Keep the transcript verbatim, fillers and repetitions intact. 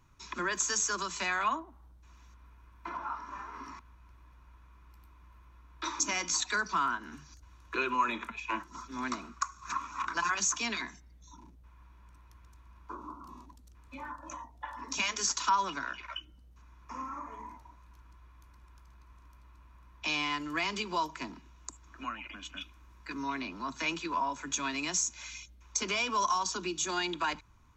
Maritza Silva Farrell. Ted Skirpon. Good morning, Commissioner. Good morning. Lara Skinner. Candace Tolliver. And Randy Wolkin. Good morning, Commissioner. Good morning. Well, thank you all for joining us. Today we'll also be joined by